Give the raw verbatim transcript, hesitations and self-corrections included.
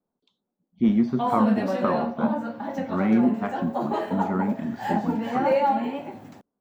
He uses 어, powerful 네, spells that drain action points, injuring and disabling.